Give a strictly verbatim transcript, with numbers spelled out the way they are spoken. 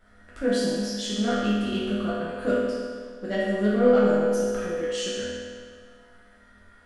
Persons should not eat the apricot uncooked, without the liberal allowance of powdered sugar.